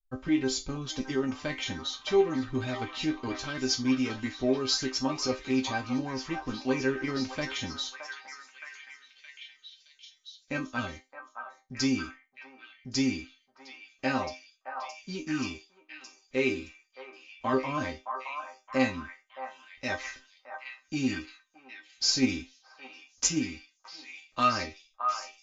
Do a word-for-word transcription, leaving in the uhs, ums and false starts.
are predisposed to ear infections. Children who have acute otitis media before six months of age have more frequent later ear infections. M I D D L E E A R I N F E C T I